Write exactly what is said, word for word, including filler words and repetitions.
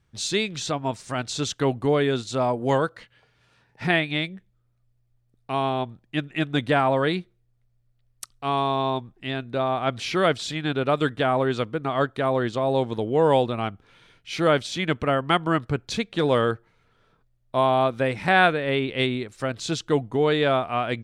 seeing some of Francisco Goya's uh, work hanging um, in, in the gallery. Um, and uh, I'm sure I've seen it at other galleries. I've been to art galleries all over the world, and I'm sure I've seen it. But I remember in particular, uh, they had a, a Francisco Goya uh,